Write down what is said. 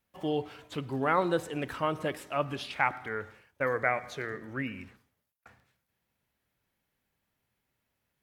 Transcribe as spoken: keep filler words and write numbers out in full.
helpful to ground us in the context of this chapter that we're about to read.